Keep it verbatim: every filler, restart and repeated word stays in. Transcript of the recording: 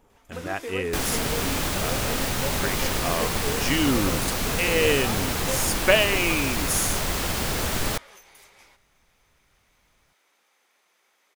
And that is uh, creation of Jews in space.